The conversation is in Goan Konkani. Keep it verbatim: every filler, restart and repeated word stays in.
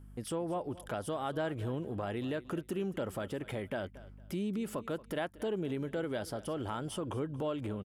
चो वा उदकाचो आदार घेवन उबारिल्ल्या कृत्रीम टर्फाचेर खेळटात, तीयबी फकत त्र्यात्तर मिलिमीटर व्यासाचो ल्हानसो घट बॉल घेवन.